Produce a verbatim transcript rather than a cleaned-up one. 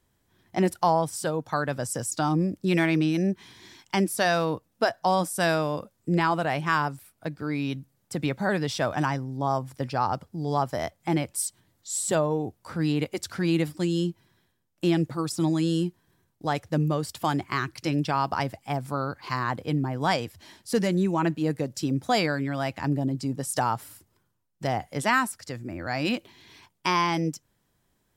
And it's all so part of a system. You know what I mean? And so, but also now that I have agreed to be a part of the show, and I love the job, love it. And it's so creative. It's creatively and personally like the most fun acting job I've ever had in my life. So then you want to be a good team player and you're like, I'm going to do the stuff that is asked of me, right? And